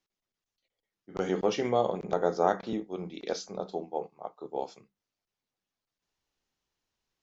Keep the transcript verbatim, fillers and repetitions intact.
Über Hiroshima und Nagasaki wurden die ersten Atombomben abgeworfen.